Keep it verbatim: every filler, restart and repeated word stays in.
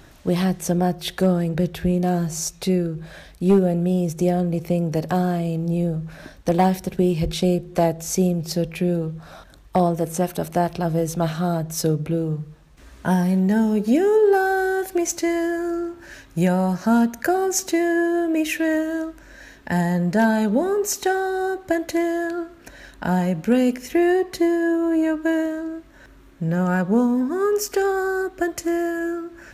We had so much going between us two. You and me is the only thing that I knew. The life that we had shaped that seemed so true. All that's left of that love is my heart so blue. I know you love me still. Your heart calls to me shrill. And I won't stop until I break through to your will. No, I won't stop until